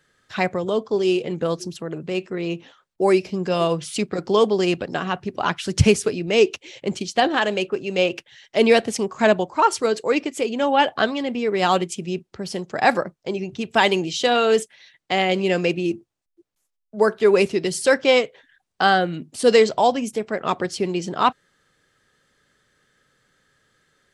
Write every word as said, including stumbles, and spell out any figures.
hyper locally and build some sort of a bakery, or you can go super globally, but not have people actually taste what you make and teach them how to make what you make. And you're at this incredible crossroads. Or you could say, you know what, I'm going to be a reality T V person forever. And you can keep finding these shows and, you know, maybe work your way through this circuit. Um, so there's all these different opportunities and options.